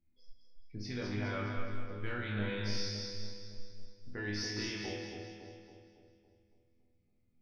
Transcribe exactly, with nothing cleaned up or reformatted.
You can see that we have a very nice, very stable